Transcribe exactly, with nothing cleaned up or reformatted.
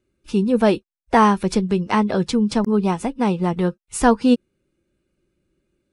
Khí như vậy, ta và Trần Bình An ở chung trong ngôi nhà rách này là được. Sau khi